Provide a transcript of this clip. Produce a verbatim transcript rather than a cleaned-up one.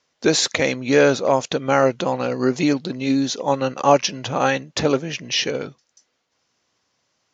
This came years after Maradona revealed the news on an Argentine television show.